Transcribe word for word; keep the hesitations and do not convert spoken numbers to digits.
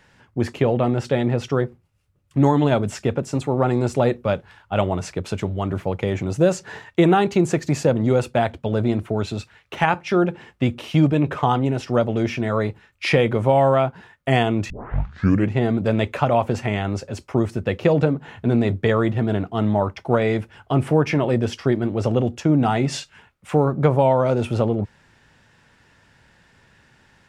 was killed on this day in history. Normally I would skip it since we're running this late, but I don't want to skip such a wonderful occasion as this. In nineteen sixty-seven, U S-backed Bolivian forces captured the Cuban communist revolutionary Che Guevara and shooted him. Then they cut off his hands as proof that they killed him, and then they buried him in an unmarked grave. Unfortunately, this treatment was a little too nice for Guevara. This was a little